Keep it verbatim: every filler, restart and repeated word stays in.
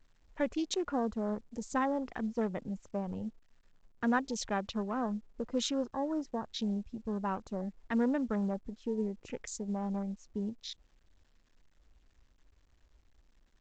Her teacher called her the silent, observant Miss Fanny, and that described her well, because she was always watching the people about her, and remembering their peculiar tricks of manner and speech.